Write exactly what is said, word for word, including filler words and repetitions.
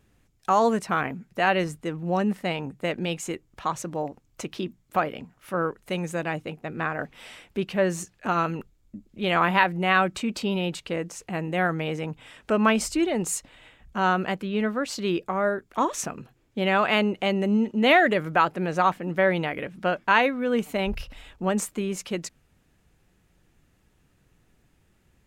All the time. That is the one thing that makes it possible to keep fighting for things that I think that matter. Because, um, you know, I have now two teenage kids, and they're amazing. But my students um, at the university are awesome, you know, and, and the narrative about them is often very negative. But I really think once these kids